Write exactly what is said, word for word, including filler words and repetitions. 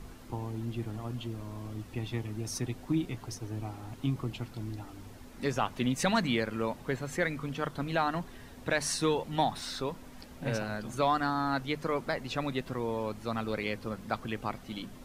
poi in giro oggi ho il piacere di essere qui e questa sera in concerto a Milano. Esatto, iniziamo a dirlo, questa sera in concerto a Milano presso Mosso, esatto. eh, zona dietro, beh diciamo dietro zona Loreto, da quelle parti lì.